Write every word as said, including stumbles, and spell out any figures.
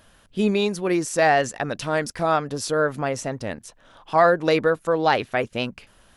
He means what he says, and the time's come to serve my sentence. Hard labor for life, I think.